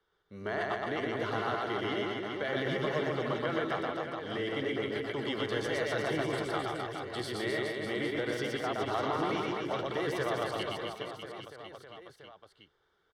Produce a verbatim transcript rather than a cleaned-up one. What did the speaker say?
میں اپنے امتحانات کے لیے پہلے ہی بہت مکمل کر لیتا تھا، لیکن ایک ٹکٹو کی وجہ سے ایسا نہیں ہو سکا جس نے میری درسی کتاب ادھار مانگ لی اور دیر سے واپس کی۔